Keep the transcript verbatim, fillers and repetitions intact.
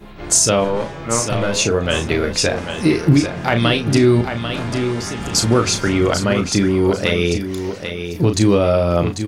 So, so I'm not sure what I'm gonna do exactly. We, I might do. I might do. It's worse for you. I might do a. a we'll do a.